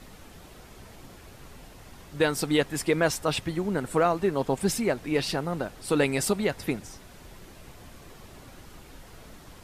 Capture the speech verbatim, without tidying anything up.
Den sovjetiske mästarspionen får aldrig något officiellt erkännande så länge Sovjet finns.